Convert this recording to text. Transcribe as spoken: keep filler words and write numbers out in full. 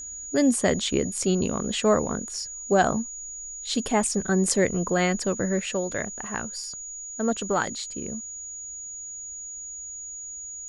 Lynn said she had seen you on the shore once. Well, she cast an uncertain glance over her shoulder at the house. I'm much obliged to you.